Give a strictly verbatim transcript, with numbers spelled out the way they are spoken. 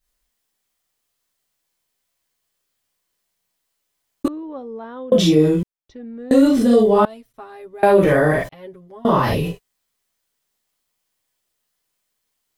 Who allowed you to move the Wi-Fi router and why?